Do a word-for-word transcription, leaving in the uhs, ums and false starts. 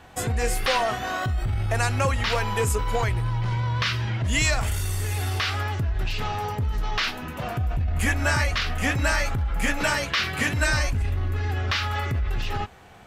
This far, and I know you wasn't disappointed. Yeah. Good night, good night, good night, good night.